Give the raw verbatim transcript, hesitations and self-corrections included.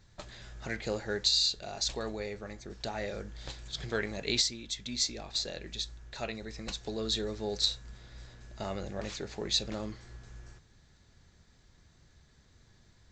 one hundred kilohertz uh, square wave running through a diode, just converting that A C to D C offset, or just cutting everything that's below zero volts, um, and then running through a forty-seven ohm.